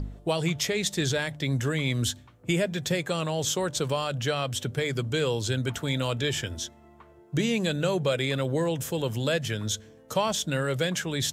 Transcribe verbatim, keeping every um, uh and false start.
While he chased his acting dreams, he had to take on all sorts of odd jobs to pay the bills in between auditions. Being a nobody in a world full of legends, Costner eventually